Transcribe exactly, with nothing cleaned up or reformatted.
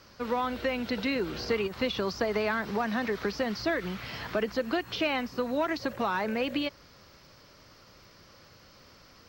The wrong thing to do. City officials say they aren't one hundred percent certain, but it's a good chance the water supply may be